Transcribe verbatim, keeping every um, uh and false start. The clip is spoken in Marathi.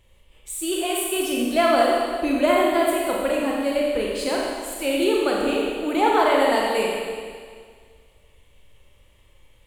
सी एस के जिंकल्यावर पिवळ्या रंगाचे कपडे घातलेले प्रेक्षक स्टेडियममध्ये उड्या मारायला लागले.